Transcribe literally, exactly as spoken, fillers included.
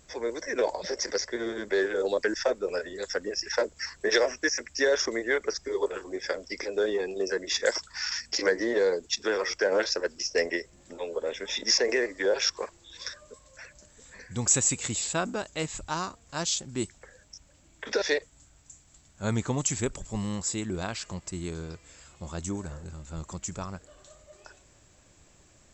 Faut m'écouter. Non, en fait, c'est parce que ben, on m'appelle Fab dans la vie. Hein. Fabien, c'est Fab. Mais j'ai rajouté ce petit H au milieu parce que voilà, je voulais faire un petit clin d'œil à un de mes amis chers qui m'a dit euh, tu devrais rajouter un H, ça va te distinguer. Donc voilà, je me suis distingué avec du H, quoi. Donc ça s'écrit Fab, F A H B. Tout à fait. Ah, mais comment tu fais pour prononcer le H quand tu es euh, en radio, là, enfin, quand tu parles?